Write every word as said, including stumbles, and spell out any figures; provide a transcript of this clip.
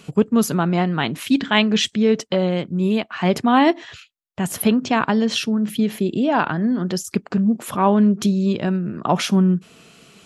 Rhythmus immer mehr in meinen Feed reingespielt. Äh, nee, halt mal. Das fängt ja alles schon viel, viel eher an. Und es gibt genug Frauen, die ähm, auch schon